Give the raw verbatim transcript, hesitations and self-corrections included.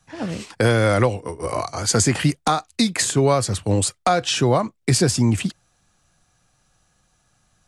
Ah oui. euh, alors, ça s'écrit A X O A, ça se prononce Achoa, et ça signifie